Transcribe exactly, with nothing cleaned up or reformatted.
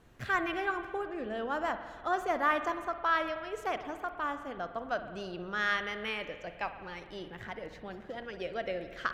ค่ะนี่ก็ยังพูดอยู่เลยว่าแบบเออเสียดายจังสปายังไม่เสร็จถ้าสปาเสร็จเราต้องแบบดีมากแน่ๆเดี๋ยวจะกลับมาอีกนะคะเดี๋ยวชวนเพื่อนมาเยอะกว่าเดิมอีกค่ะ